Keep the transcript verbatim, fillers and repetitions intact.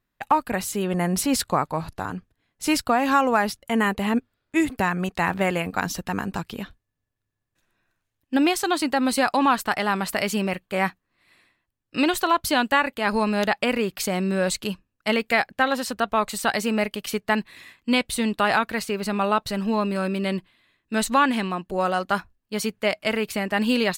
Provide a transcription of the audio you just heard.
ja aggressiivinen siskoa kohtaan. Sisko ei haluaisi enää tehdä yhtään mitään veljen kanssa tämän takia. No minä sanoisin tämmöisiä omasta elämästä esimerkkejä. Minusta lapsia on tärkeää huomioida erikseen myöskin. Eli tällaisessa tapauksessa esimerkiksi tämän nepsyn tai aggressiivisemman lapsen huomioiminen myös vanhemman puolelta ja sitten erikseen tämän